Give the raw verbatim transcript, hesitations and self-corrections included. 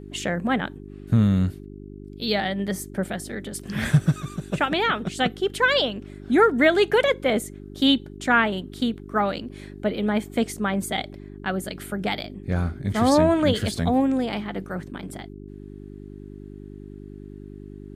Sure, why not? Hmm. Yeah, and this professor just shot me down. She's like, keep trying. You're really good at this. Keep trying. Keep growing. But in my fixed mindset, I was like, forget it. Yeah, interesting. If only, interesting. If only I had a growth mindset.